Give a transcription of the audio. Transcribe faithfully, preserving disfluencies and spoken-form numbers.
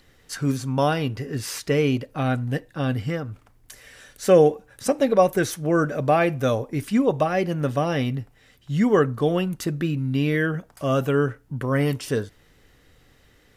whose mind is stayed on, on him. So something about this word abide, though. If you abide in the vine, you are going to be near other branches.